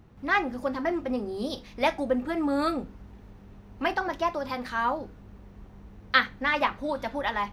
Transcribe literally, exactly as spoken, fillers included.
นั่นคือคนทำให้มึงเป็นอย่างนี้และกูเป็นเพื่อนมึงไม่ต้องมาแก้ตัวแทนเขาอ่ะน่าอยากพูดจะพูดอะไร